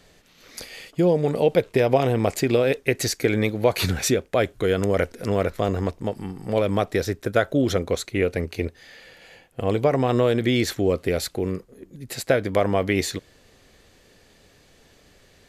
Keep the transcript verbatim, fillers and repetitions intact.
Joo, mun opettaja vanhemmat silloin etsiskeli niin kuin vakinaisia paikkoja, nuoret, nuoret vanhemmat molemmat. Ja sitten tämä Kuusankoski jotenkin, oli varmaan noin viisivuotias, kun itse asiassa täytin varmaan viisi.